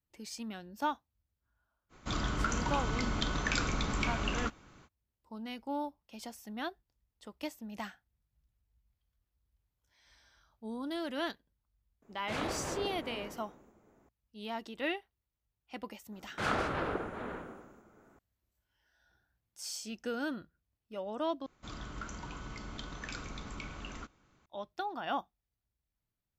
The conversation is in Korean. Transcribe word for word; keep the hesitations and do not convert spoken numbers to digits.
드시면서 즐거운 하루를 보내고 계셨으면 좋겠습니다. 오늘은 날씨에 대해서 이야기를 해보겠습니다. 지금 여러분 어떤가요?